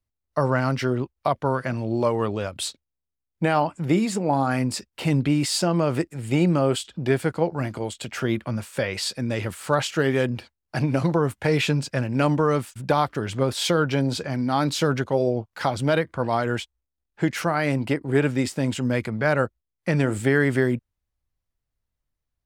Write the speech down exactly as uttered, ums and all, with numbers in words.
around your upper and lower lips. Now, these lines can be some of the most difficult wrinkles to treat on the face, and they have frustrated a number of patients and a number of doctors, both surgeons and non-surgical cosmetic providers, who try and get rid of these things or make them better. And they're very, very